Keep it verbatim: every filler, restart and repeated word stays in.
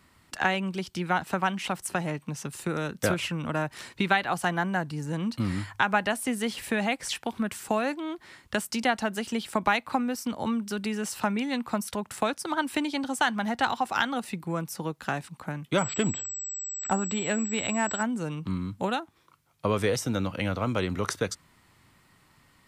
eigentlich die Verwandtschaftsverhältnisse für ja. zwischen oder wie weit auseinander die sind. Mhm. Aber dass sie sich für Hexspruch mit Folgen, dass die da tatsächlich vorbeikommen müssen, um so dieses Familienkonstrukt voll zu machen, finde ich interessant. Man hätte auch auf andere Figuren zurückgreifen können. Ja, stimmt. Also die irgendwie enger dran sind, mhm. oder? Aber wer ist denn dann noch enger dran bei den Blocksbergs?